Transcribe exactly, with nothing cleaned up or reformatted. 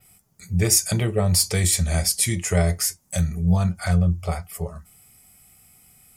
This underground station has two tracks and one island platform.